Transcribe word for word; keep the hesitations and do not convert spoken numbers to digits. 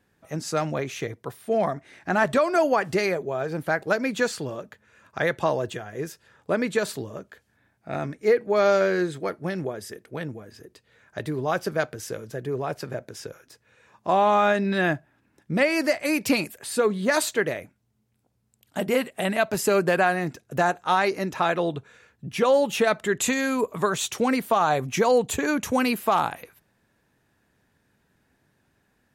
in some way, shape, or form. And I don't know what day it was. In fact, let me just look. I apologize. Let me just look. Um, it was, what, when was it? When was it? I do lots of episodes. I do lots of episodes. On May the eighteenth, so yesterday, I did an episode that I, that I entitled Joel chapter two, verse twenty-five. Joel two twenty-five.